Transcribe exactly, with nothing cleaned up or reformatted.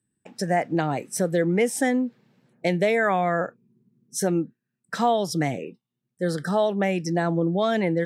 to that night. So they're missing, and there are some calls made. There's a call made to nine one one, and there's